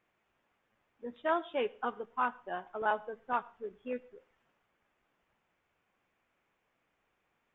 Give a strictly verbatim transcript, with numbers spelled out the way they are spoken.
The shell shape of the pasta allows the sauce to adhere to it.